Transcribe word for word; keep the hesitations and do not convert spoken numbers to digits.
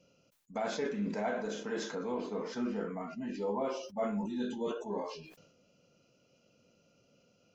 Va ser pintat després que dos dels seus germans més joves van morir de tuberculosi.